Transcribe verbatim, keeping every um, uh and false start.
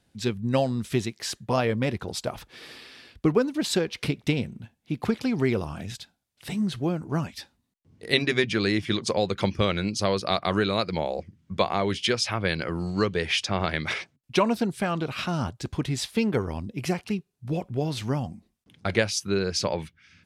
of non-physics biomedical stuff. But when the research kicked in, he quickly realised things weren't right. Individually, if you looked at all the components, I was I, I really liked them all, but I was just having a rubbish time. Jonathan found it hard to put his finger on exactly what was wrong. I guess the sort of